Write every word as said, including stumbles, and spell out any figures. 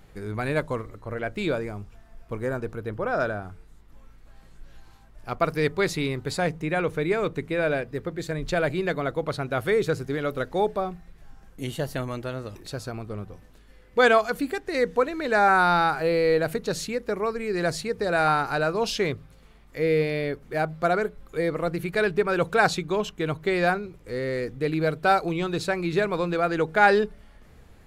de manera cor correlativa, digamos, porque eran de pretemporada. La... Aparte después, si empezás a estirar los feriados, te queda la... después empiezan a hinchar la guinda con la Copa Santa Fe, y ya se te viene la otra copa. Y ya se amontonó todo. Ya se amontonó todo. Bueno, fíjate, poneme la, eh, la fecha siete, Rodri, de la siete a la, a la doce, eh, para ver, eh, ratificar el tema de los clásicos que nos quedan, eh, de Libertad, Unión de San Guillermo, donde va de local.